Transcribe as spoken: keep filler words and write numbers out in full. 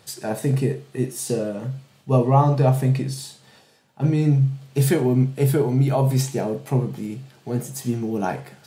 I think it it's uh, well rounded. I think it's. I mean, if it were if it were me, obviously I would probably want it to be more like